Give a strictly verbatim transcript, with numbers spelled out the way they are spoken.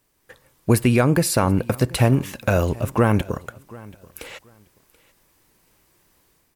was the younger son of the tenth Earl of Grandbrook.